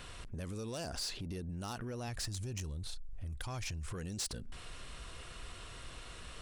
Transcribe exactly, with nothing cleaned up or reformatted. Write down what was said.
Nevertheless, he did not relax his vigilance and caution for an instant.